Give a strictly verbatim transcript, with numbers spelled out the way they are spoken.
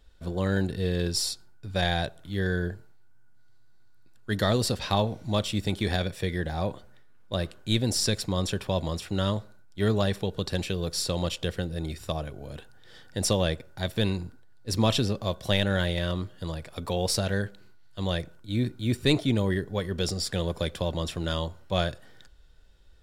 I've learned is that you're, regardless of how much you think you have it figured out, like even six months or twelve months from now, your life will potentially look so much different than you thought it would. And so like, I've been, as much as a planner I am and like a goal setter, I'm like, you, you think you know your, what your business is going to look like twelve months from now, but